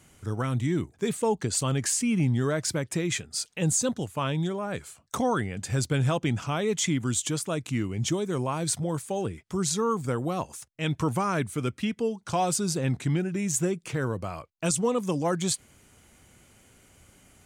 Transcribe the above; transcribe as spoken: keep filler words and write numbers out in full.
around you. They focus on exceeding your expectations and simplifying your life. Corient has been helping high achievers just like you enjoy their lives more fully, preserve their wealth, and provide for the people, causes, and communities they care about. As one of the largest